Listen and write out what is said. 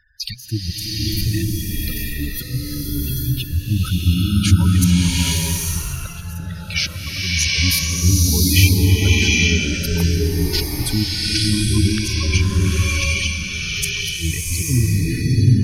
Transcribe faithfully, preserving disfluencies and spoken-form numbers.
شما